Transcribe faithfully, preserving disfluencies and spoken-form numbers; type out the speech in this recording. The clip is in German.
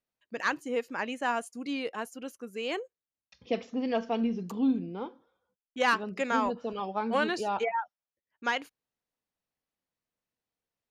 Mit Anziehhilfen. Alisa, hast du die hast du das gesehen? Ich habe es gesehen, das waren diese grünen, ne? Die Ja, waren so grün genau. mit so 'ner Orangen Und es ja. ja, mein